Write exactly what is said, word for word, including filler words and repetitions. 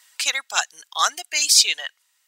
Button on the base unit